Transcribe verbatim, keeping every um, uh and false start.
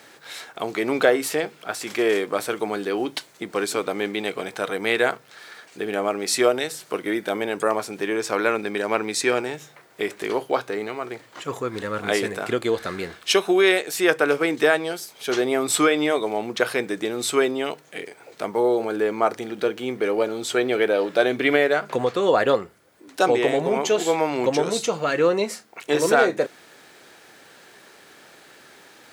aunque nunca hice, así que va a ser como el debut y por eso también vine con esta remera de Miramar Misiones, porque vi también en programas anteriores hablaron de Miramar Misiones. Este, vos jugaste ahí, ¿no, Martín? Yo jugué Miramar Misiones, creo que vos también. Yo jugué, sí, hasta los veinte años. Yo tenía un sueño, como mucha gente tiene un sueño, eh, tampoco como el de Martin Luther King, pero bueno, un sueño que era debutar en primera. Como todo varón. También, o como, como, muchos, como muchos. Como muchos varones. Exacto.